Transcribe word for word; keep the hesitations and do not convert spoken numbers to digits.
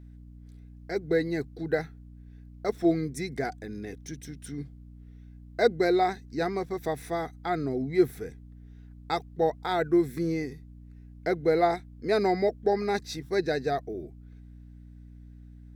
Egbe nye kuɖa. Eƒo ŋdi ga ene tututu. Egbe la yame ƒe fafa anɔ wuieve. Akpɔ aɖo vie. Egbe la mianɔ mɔ kpɔm na tsi ƒe dzadza o.